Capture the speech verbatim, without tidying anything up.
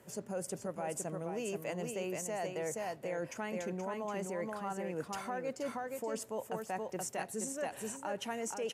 supposed to provide some relief, and as they said, they're, they're trying to normalize their economy with targeted, forceful, effective steps. This is a China State